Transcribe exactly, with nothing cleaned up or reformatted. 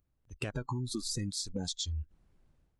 The Catacombs of Saint Sebastian.